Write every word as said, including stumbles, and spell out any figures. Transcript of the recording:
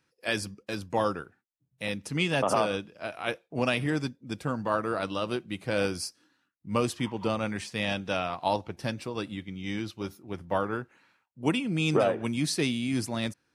as as barter. And to me, that's uh-huh. a I, when I hear the, the term barter, I love it because most people don't understand uh, all the potential that you can use with, with barter. What do you mean right. though, when you say you use land?